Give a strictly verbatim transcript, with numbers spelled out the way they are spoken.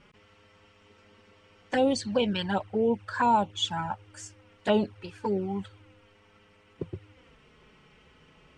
Those women are all card sharks. Don't be fooled.